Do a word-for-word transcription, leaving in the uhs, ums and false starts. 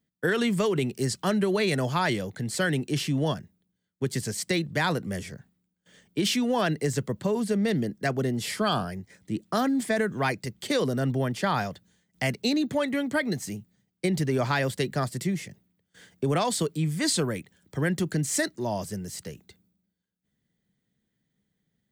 Early voting is underway in Ohio concerning Issue one, which is a state ballot measure. Issue one is a proposed amendment that would enshrine the unfettered right to kill an unborn child at any point during pregnancy into the Ohio state constitution. It would also eviscerate parental consent laws in the state.